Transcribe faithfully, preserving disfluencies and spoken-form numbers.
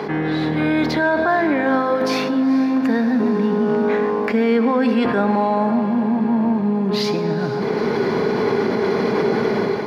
是这般柔情的你，给我一个梦想。